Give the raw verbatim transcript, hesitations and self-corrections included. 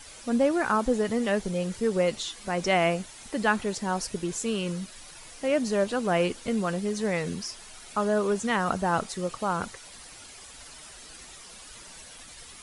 When they were opposite an opening through which, by day, the doctor's house could be seen, they observed a light in one of his rooms, although it was now about two o'clock.